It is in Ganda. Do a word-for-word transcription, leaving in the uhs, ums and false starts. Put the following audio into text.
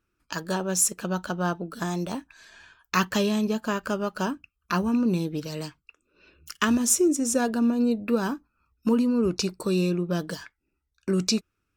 agaba Ssekabaka ba Buganda, akayanja ka Kabaka awamu n'ebirala. Amasinzizo agamanyiddwa mulimu Lutikko y'e Lubaga, Lutikko